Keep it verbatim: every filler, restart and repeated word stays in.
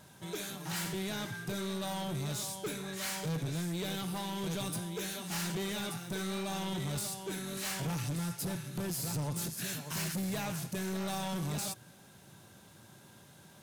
حبی عبدالله هست قبله حاجات حبی عبدالله هست رحمت به ذات حبی عبدالله هست